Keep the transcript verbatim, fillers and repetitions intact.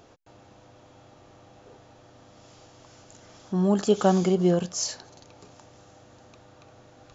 мультик ангри бердс